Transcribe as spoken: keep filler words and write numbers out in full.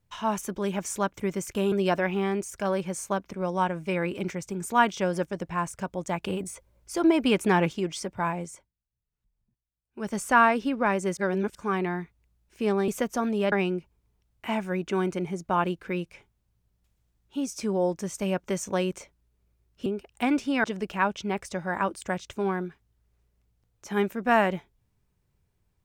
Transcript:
possibly have slept through this game. On the other hand, Scully has slept through a lot of very interesting slideshows over the past couple decades, so maybe it's not a huge surprise. With a sigh, he rises from the recliner, feeling he sits on the edge, hearing every joint in his body creak. He's too old to stay up this late. He and he on the edge of the couch next to her outstretched form. Time for bed.